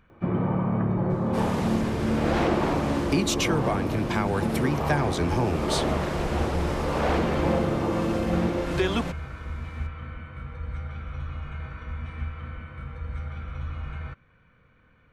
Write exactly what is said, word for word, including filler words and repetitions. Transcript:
Each turbine can power three thousand homes. They look